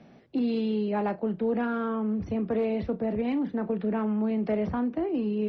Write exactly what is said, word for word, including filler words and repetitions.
Y a la cultura siempre súper bien, es una cultura muy interesante y